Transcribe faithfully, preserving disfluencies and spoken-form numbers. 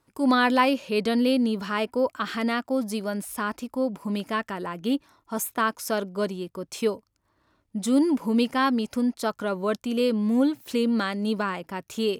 कुमारलाई हेडनले निभाएको आहानाको जीवनसाथीको भूमिकाका लागि हस्ताक्षर गरिएको थियो, जुन भूमिका मिथुन चक्रवर्तीले मूल फिल्ममा निभाएका थिए।